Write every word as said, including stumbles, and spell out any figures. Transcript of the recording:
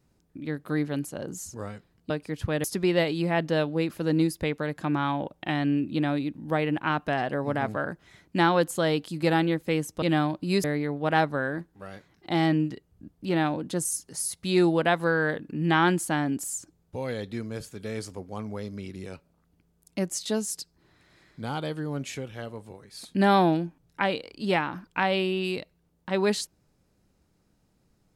your grievances. Right. Like your Twitter. It used to be that you had to wait for the newspaper to come out and, you know, you'd write an op-ed or whatever. Mm-hmm. Now it's like you get on your Facebook, you know, use your whatever. Right. And, you know, just spew whatever nonsense. Boy, I do miss the days of the one-way media. It's just... Not everyone should have a voice. No. I, yeah. I, I wish...